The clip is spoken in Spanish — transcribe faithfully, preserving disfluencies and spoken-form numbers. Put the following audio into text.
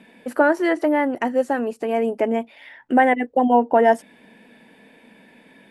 Desconocidos tengan acceso a mi historia de internet, van a ver cómo colas